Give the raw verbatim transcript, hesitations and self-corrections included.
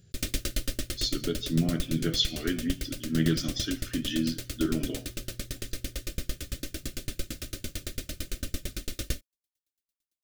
Ce bâtiment est une version réduite du magasin Selfridges de Londres.